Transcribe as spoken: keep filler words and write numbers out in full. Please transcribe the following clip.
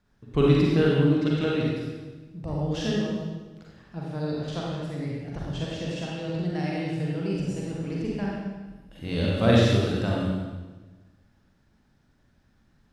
פוליטיקה ארגונית לכללית. ברור שלא. אבל עכשיו רציני, אתה חושב שאפשר להיות מנהל ולא להתעסק בפוליטיקה? הלוואי שזאת הייתה